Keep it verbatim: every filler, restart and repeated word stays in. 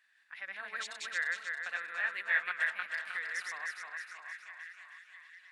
I have no wish to serve, but I would gladly bear my hand through this false.